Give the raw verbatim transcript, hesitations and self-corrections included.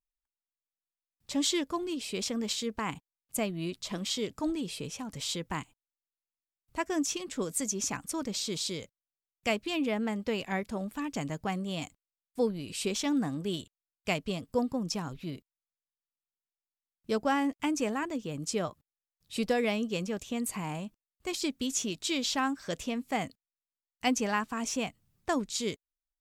城市公立学生的失败在于城市公立学校的失败。他更清楚自己想做的事是改变人们对儿童发展的观念，赋予学生能力，改变公共教育。有关安杰拉的研究，许多人研究天才，但是比起智商和天分，安杰拉发现斗志